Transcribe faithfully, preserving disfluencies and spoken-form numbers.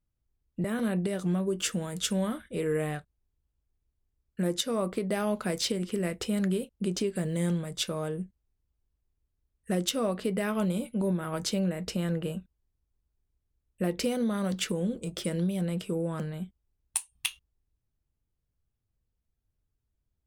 Dano adek ma gucung acunga i rek laco ki dako kacel ki latingi gitye ka nen macol laco ki dakoni gumako cing latingi latin man ocung i kin mine ki wone.